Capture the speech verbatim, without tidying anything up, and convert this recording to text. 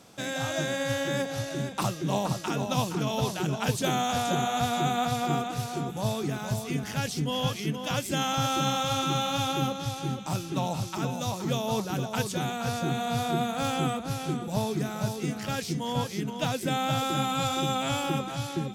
الله الله داد العجب وای از این خشم و این غضب الله الله یا للعجب وای از این خشم و این غضب